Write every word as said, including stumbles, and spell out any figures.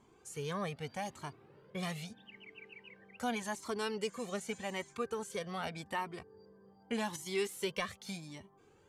Séant est peut-être la vie. Quand les astronomes découvrent ces planètes potentiellement habitables, leurs yeux s'écarquillent.